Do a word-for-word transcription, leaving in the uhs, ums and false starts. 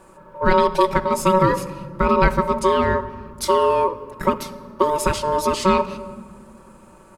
Many pick-up singles, but enough of a deal to quit being a session musician.